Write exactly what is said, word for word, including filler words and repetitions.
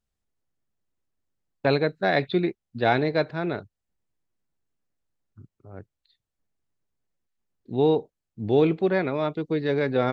Calcutta actually जाने का था ना। वो बोलपुर है ना वहाँ पे कोई जगह जहाँ